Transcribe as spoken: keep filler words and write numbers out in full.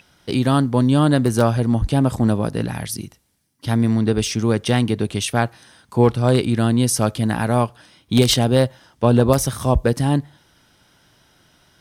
ایران بنیان به ظاهر محکم خانواده لرزید. کمی مونده به شروع جنگ دو کشور، کردهای ایرانی ساکن عراق یه شبه با لباس خواب به تن